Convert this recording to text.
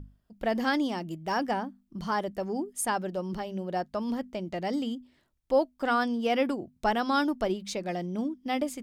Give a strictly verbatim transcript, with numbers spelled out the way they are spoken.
ಪ್ರಧಾನಿಯಾಗಿದ್ದಾಗ, ಭಾರತವು ಸಾವಿರದ ಒಂಬೈನೂರ ತೊಂಬತ್ತೆಂಟರಲ್ಲಿ ಪೋಖ್ರಾನ್ ಎರಡು ಪರಮಾಣು ಪರೀಕ್ಷೆಗಳನ್ನು ನಡೆಸಿತು.